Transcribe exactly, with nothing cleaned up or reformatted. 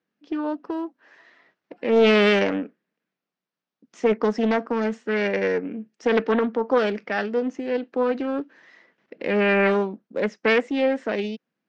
equivoco. Eh, se cocina con este, se le pone un poco del caldo en sí del pollo, eh, especies ahí